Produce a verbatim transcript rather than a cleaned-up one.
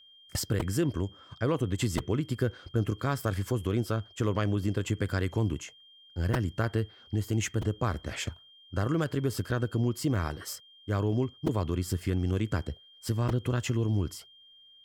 Spre exemplu, ai luat o decizie politică pentru că asta ar fi fost dorința celor mai mulți dintre cei pe care îi conduci. În realitate, nu este nici pe departe așa. Dar lumea trebuie să creadă că mulțimea a ales, iar omul nu va dori să fie în minoritate, se va alătura celor mulți.